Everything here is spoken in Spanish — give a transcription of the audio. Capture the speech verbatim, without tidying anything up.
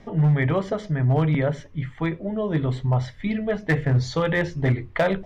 numerosas memorias y fue uno de los más firmes defensores del cálculo